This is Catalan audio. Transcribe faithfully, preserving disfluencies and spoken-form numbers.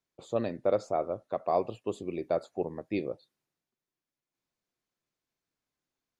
Persona interessada cap a altres possibilitats formatives.